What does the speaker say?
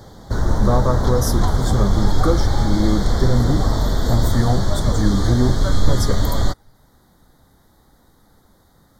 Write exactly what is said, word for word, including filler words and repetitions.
Barbacoa se trouve sur la rive gauche du río Terenbi, affluent du río Patia.